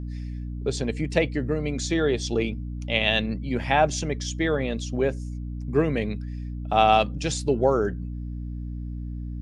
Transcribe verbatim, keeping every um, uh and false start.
Listen, if you take your grooming seriously and you have some experience with grooming, uh, just the word